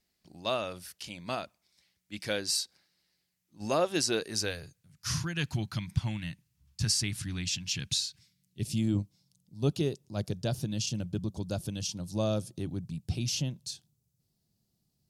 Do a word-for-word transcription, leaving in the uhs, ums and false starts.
love came up, because love is a is a critical component to safe relationships. If you look at like a definition, a biblical definition of love, it would be patient,